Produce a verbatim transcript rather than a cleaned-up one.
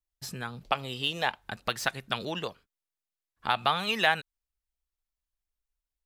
ng panghihina at pagsakit ng ulo, habang ang ilan